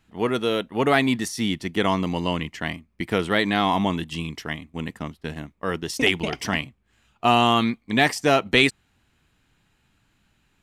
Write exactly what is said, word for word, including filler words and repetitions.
What are the what do I need to see to get on the Maloney train? Because right now I'm on the Gene train when it comes to him, or the Stabler train. Um, next up, base.